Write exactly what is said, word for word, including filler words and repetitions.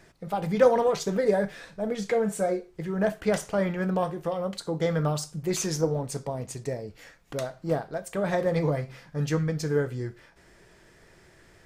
In fact, if you don't want to watch the video, let me just go and say, if you're an F P S player and you're in the market for an optical gaming mouse, this is the one to buy today. But yeah, let's go ahead anyway and jump into the review.